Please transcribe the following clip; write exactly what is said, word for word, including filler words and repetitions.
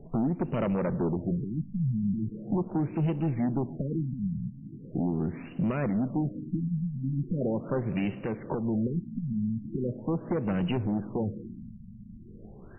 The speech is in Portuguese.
feito para moradores de baixa renda e o custo reduzido para os maridos e tarefas vistas como masculinas pela sociedade russa.